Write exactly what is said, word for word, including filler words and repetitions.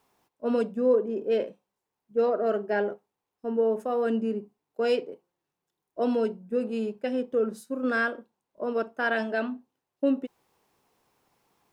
omo joɗi e joɗorgal homo fawodiri koyɗe omo jogi kahitol surnal omo tara ngam humpi